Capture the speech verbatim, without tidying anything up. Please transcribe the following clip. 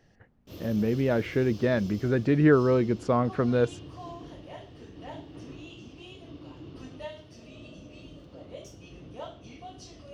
And maybe I should again, because I did hear a really good song from this.